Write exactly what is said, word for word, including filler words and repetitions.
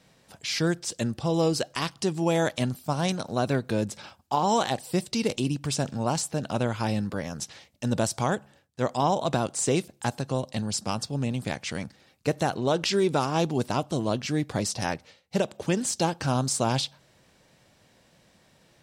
Shirts and polos, activewear, and fine leather goods, all at fifty to eighty percent less than other high-end brands. And the best part? They're all about safe, ethical, and responsible manufacturing. Get that luxury vibe without the luxury price tag. Hit up quince.com slash